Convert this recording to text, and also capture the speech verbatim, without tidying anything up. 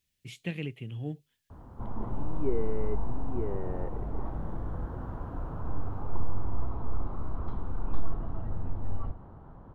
اشتغلت هنا اهو. دي آه، دي آه،